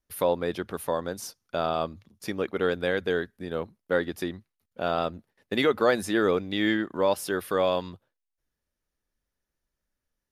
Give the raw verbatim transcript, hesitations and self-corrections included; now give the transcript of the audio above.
full major performance. Um, Team Liquid are in there. They're, you know, very good team. Um, then you got Ground Zero, new roster from